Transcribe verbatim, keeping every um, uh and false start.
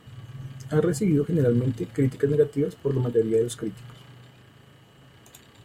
Ha recibido generalmente críticas negativas por la mayoría de los críticos.